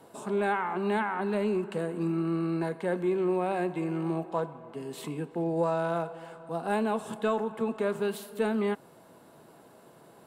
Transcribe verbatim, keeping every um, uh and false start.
اخلع عليك إنك بالواد المقدس طوى وأنا اخترتك فاستمع